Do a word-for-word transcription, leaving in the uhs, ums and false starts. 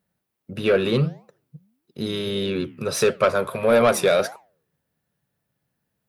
violín y no sé, pasan como demasiadas